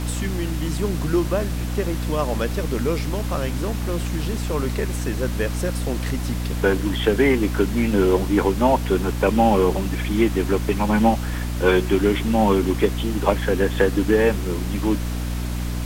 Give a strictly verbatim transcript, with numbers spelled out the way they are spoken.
assument une vision globale du territoire en matière de logement, par exemple, un sujet sur lequel ses adversaires sont critiques. Vous le savez, les communes environnantes, notamment Ronde-du-Fliers, développent énormément de logements locatifs grâce à la C A D B M au niveau